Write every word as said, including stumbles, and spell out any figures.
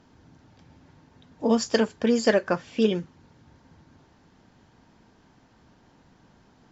остров призраков фильм